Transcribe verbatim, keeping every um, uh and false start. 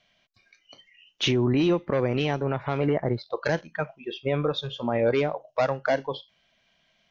Giulio provenía de una familia aristocrática cuyos miembros en su mayoría ocuparon cargos